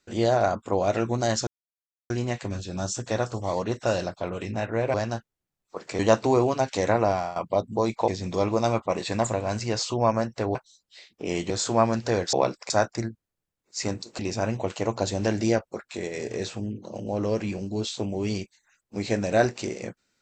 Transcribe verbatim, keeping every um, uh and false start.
gustaría probar alguna de esas líneas que mencionaste que era tu favorita de la Carolina Herrera. Buena, porque yo ya tuve una que era la Bad Boy Co- que sin duda alguna me pareció una fragancia sumamente buena. Eh, yo es sumamente versátil, siento utilizar en cualquier ocasión del día porque es un, un olor y un gusto muy, muy general que